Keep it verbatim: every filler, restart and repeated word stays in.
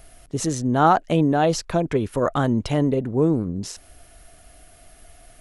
This is not a nice country for untended wounds.